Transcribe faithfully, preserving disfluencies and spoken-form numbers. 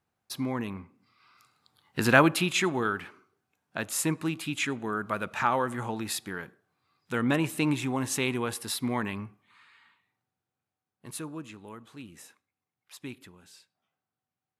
this morning is that I would teach your word. I'd simply teach your word by the power of your Holy Spirit. There are many things you want to say to us this morning. And so would you, Lord, please speak to us.